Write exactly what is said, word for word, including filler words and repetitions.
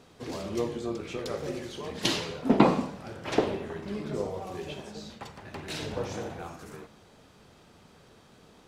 Joop is under check, I think this one.